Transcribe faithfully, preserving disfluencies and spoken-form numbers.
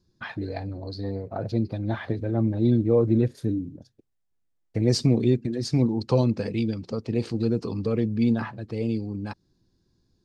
نحل يعني وزي عارف انت النحل ده لما يجي يقعد يلف ال... كان اسمه ايه؟ كان اسمه القوطان تقريبا، بتقعد تلفه كده تقوم ضارب بيه نحلة تاني والنحلة.